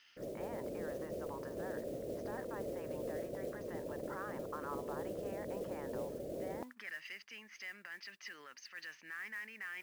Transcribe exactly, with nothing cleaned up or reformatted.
And irresistible dessert. Start by saving thirty-three percent with Prime on all body care and candles. Then get a fifteen stem bunch of tulips for just nine ninety-nine